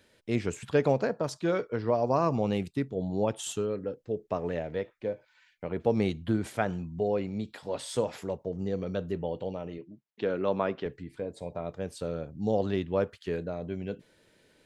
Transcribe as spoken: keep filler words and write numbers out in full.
Et je suis très content parce que je vais avoir mon invité pour moi tout seul pour parler avec. Je n'aurai pas mes deux fanboys Microsoft là, pour venir me mettre des bâtons dans les roues. Que là, Mike et Fred sont en train de se mordre les doigts puis que dans deux minutes,